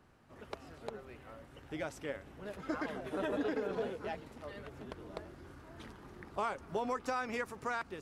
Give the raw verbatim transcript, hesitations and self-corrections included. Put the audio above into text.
This is really hard. He got scared. All right, one more time here for practice.